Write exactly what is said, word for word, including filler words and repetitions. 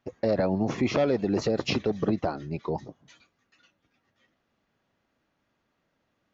Era un ufficiale dell'esercito britannico.